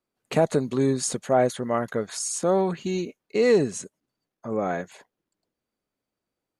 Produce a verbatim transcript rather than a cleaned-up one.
Captain Blue's surprised remark of So he is alive.